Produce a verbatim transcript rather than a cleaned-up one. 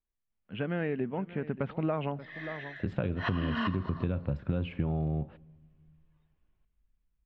Jamais les banques te passeront de l'argent. C'est ça exactement, il y a aussi de côté-là, parce que là, je suis en,